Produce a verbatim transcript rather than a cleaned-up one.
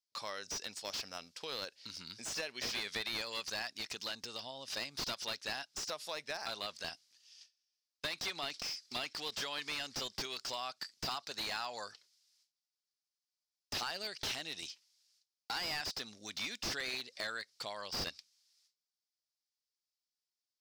cards and flush them down the toilet. Mm-hmm. Instead, we Maybe should... a video of that you could lend to the Hall of Fame, stuff like that. Stuff like that. I love that. Thank you, Mike. Mike will join me until two o'clock, top of the hour. Tyler Kennedy. I asked him, would you trade Erik Karlsson?